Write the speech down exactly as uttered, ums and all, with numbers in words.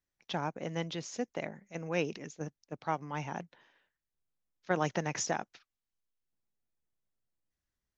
job and then just sit there and wait is the, the problem I had for like the next step.